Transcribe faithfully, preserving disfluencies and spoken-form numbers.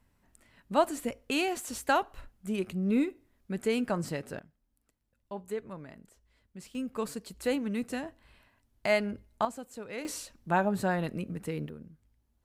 Wat is de eerste stap die ik nu meteen kan zetten? Op dit moment. Misschien kost het je twee minuten. En als dat zo is, waarom zou je het niet meteen doen?